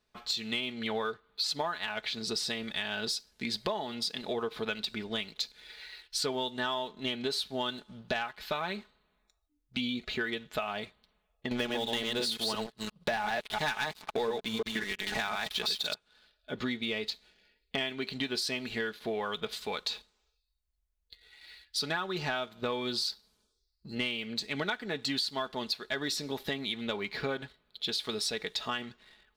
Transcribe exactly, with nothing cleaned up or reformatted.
to name your smart actions the same as these bones in order for them to be linked. So we'll now name this one back thigh, B period thigh, and then we'll name this one back calf, or B period calf, just to abbreviate. And we can do the same here for the foot. So now we have those named, and we're not going to do smart bones for every single thing, even though we could, just for the sake of time.